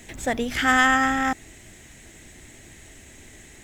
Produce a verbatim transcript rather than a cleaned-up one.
สวัสดีค่ะ